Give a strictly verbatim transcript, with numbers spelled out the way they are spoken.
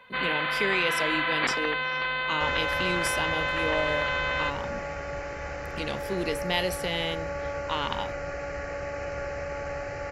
You know, I'm curious, are you going to um, infuse some of your, um, you know, food as medicine? Uh,